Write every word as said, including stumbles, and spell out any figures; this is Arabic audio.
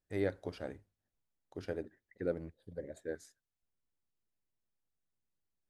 هي الكشري. الكشري ده كده بالنسبة لي أساس.